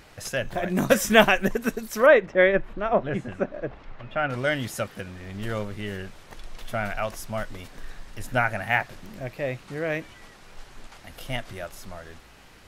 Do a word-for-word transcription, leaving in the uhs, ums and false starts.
I said what? No, it's not. That's right, Terry. It's not what Listen, you said. I'm trying to learn you something, and you're over here trying to outsmart me. It's not going to happen. Okay, you're right. I can't be outsmarted.